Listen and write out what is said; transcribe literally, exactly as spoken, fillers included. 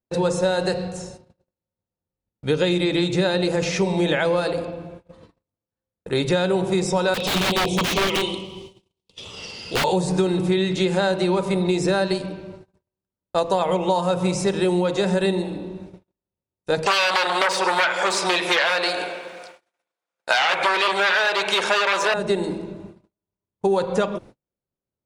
وسادت بغير رجالها الشم العوالي، رجال في صلاتهم خشوع وأسد في الجهاد وفي النزال، أطاعوا الله في سر وجهر فكان النصر مع حسن الفعال، أعدوا للمعارك خير زاد هو التقوى